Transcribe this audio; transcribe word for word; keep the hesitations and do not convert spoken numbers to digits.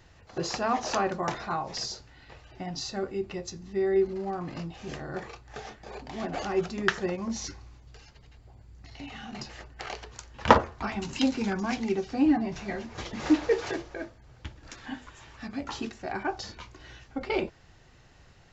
the south side of our house, and so it gets very warm in here when I do things. And I am thinking I might need a fan in here. I might keep that. Okay.